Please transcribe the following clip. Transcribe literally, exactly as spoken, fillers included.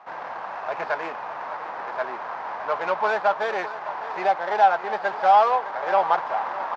Hay que salir, hay que salir. Lo que no puedes hacer es, si la carrera la tienes el sábado, carrera o marcha.